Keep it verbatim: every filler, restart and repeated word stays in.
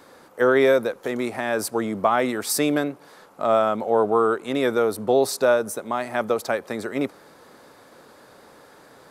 area that maybe has where you buy your semen, um, or where any of those bull studs that might have those type things, or any